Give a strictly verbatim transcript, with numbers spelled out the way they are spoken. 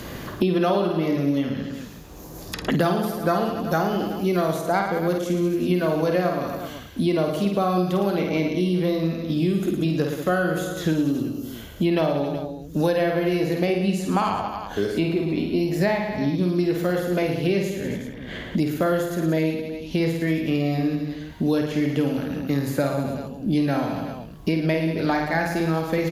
even older men and women. Don't, don't, don't, you know, stop at what you, you know, whatever. You know, keep on doing it, and even you could be the first to, you know, whatever it is. It may be small. History. It could be, exactly. You can be the first to make history. The first to make history in what you're doing. And so, you know, it may, like I seen on Facebook,